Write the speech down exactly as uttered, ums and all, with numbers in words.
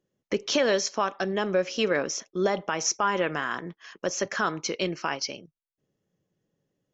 The Killers fought a number of heroes, led by Spider-Man, but succumbed to infighting.